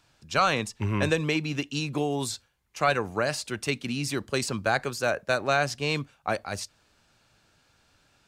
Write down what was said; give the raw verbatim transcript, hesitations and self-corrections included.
the Giants, mm-hmm. and then maybe the Eagles try to rest or take it easy or play some backups that, that last game. I, I